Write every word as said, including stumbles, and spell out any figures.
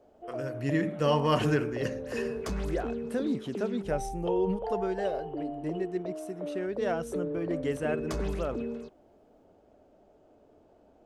Biri daha vardır diye. Ya tabii ki tabii ki aslında o umutla böyle benim de demek istediğim şey öyle ya, aslında böyle gezerdim, uzardım.